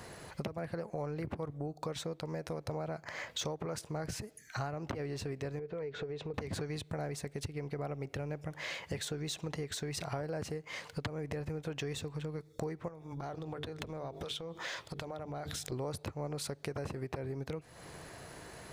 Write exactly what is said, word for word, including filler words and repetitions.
તો તમારે ખાલી ઓનલી ફોર બુક કરશો તમે તો તમારા સો પ્લસ માર્ક્સ આરામથી આવી જશે વિદ્યાર્થી મિત્રો. એકસો વીસમાંથી એકસો વીસ પણ આવી શકે છે, કેમ કે મારા મિત્રને પણ એકસો વીસમાંથી એકસો વીસ આવેલા છે. તો તમે વિદ્યાર્થી મિત્રો જોઈ શકો છો કે કોઈ પણ બહારનું મટીરિયલ તમે વાપરશો તો તમારા માર્ક્સ લોસ થવાની શક્યતા છે વિદ્યાર્થી મિત્રો.